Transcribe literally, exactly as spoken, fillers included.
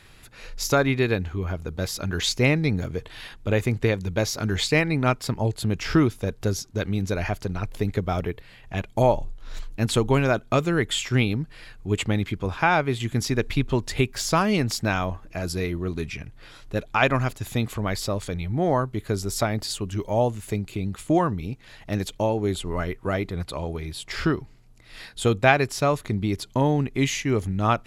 studied it and who have the best understanding of it, but I think they have the best understanding, not some ultimate truth that does that means that I have to not think about it at all. And so going to that other extreme, which many people have, is you can see that people take science now as a religion, that I don't have to think for myself anymore because the scientists will do all the thinking for me, and it's always right, right, and it's always true. So that itself can be its own issue of not